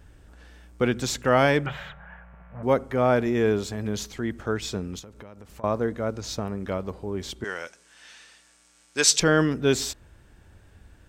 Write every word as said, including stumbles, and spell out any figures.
But it describes what God is in his three persons, of God the Father, God the Son, and God the Holy Spirit. This term, this